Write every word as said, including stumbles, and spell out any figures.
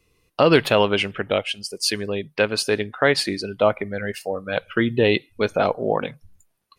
Other television productions that simulate devastating crises in a documentary format predate Without Warning.